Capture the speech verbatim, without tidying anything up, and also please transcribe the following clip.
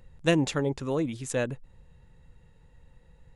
Then, turning to the lady, he said,